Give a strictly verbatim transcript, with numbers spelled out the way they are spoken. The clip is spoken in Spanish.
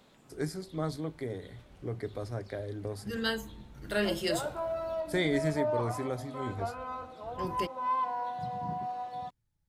Eso es más lo que, lo que pasa acá el doce. Es más religioso. Sí, sí, sí, por decirlo así, religioso. Ok.